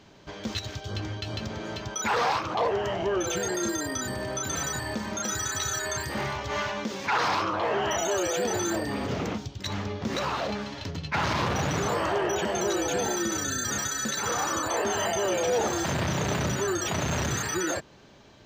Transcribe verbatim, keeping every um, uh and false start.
Over two. Over two.